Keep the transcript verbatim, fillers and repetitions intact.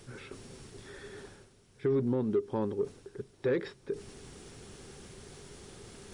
Je vous demande de prendre le texte